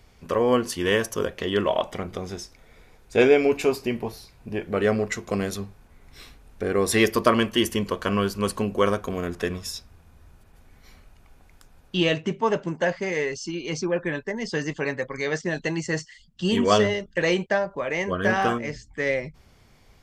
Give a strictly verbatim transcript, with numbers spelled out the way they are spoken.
trolls y de esto, de aquello, lo otro. Entonces, sé de muchos tiempos, de, varía mucho con eso. Pero sí, es totalmente distinto. Acá no es, no es con cuerda como en el tenis. ¿Y el tipo de puntaje sí es igual que en el tenis o es diferente? Porque ves que en el tenis es quince, igual, treinta, cuarenta, cuarenta. este...